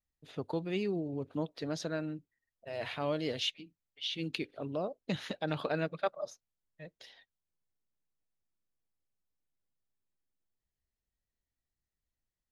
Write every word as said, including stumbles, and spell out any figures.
في كوبري وتنط مثلا آه، حوالي عشرين عشرين كيلو. الله انا خ... انا بخاف اصلا.